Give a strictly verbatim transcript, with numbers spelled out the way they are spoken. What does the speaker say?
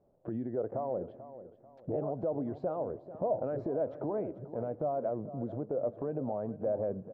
for you to go to college, and I'll double your salary. Oh. And I said, that's great. And I thought, I was with a, a friend of mine that had